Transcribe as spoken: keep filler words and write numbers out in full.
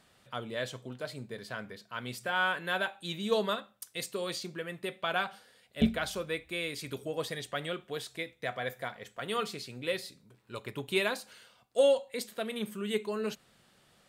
habilidades ocultas interesantes. Amistad, nada. Idioma, esto es simplemente para el caso de que si tu juego es en español, pues que te aparezca español, si es inglés, lo que tú quieras. O esto también influye con los